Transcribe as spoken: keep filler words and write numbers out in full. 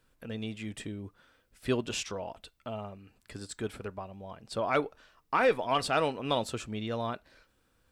and they need you to feel distraught um, because it's good for their bottom line. So I, I have honestly, I don't, I'm not on social media a lot.